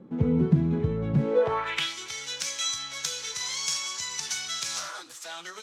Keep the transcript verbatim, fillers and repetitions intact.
I'm the founder of